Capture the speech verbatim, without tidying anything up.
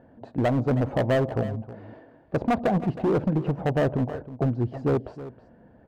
langsame Verwaltung. Was macht eigentlich die öffentliche Verwaltung, um sich selbst